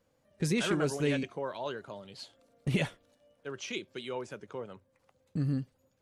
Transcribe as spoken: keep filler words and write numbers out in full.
Because the issue was when they you had to core all your colonies. Yeah. They were cheap, but you always had to core them. Mm-hmm.